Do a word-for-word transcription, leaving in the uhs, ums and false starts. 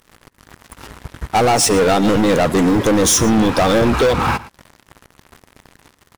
Alla sera non era avvenuto nessun mutamento